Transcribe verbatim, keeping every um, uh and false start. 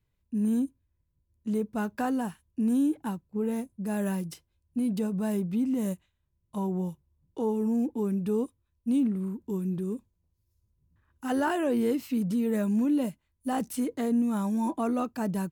ní lepakala ní Àkúrẹ́ Garage níjọba ìbílẹ̀ Ọ̀wọ̀ Oòrùn Oǹdó nílùú Oǹdó. Aláròyé fìdí rẹ̀ múlẹ̀ láti ẹnu àwọn ọlọ́kadà